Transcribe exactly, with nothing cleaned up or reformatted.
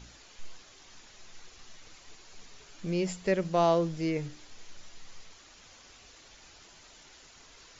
мистер балди